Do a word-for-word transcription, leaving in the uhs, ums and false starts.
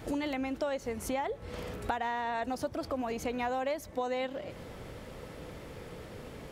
Un elemento esencial para nosotros como diseñadores poder